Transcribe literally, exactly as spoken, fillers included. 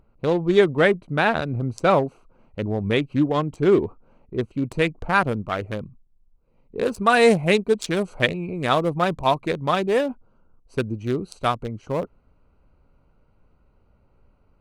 He'll be a great man himself, and will make you one too, if you take pattern by him. Is my handkerchief hanging out of my pocket, my dear?" said the Jew, stopping short.